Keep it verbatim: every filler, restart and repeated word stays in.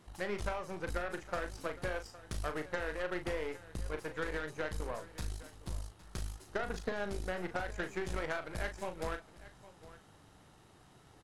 Many thousands of garbage carts like this are repaired every day with the Drayder Inject-A-Weld. Garbage can manufacturers usually have an excellent warranty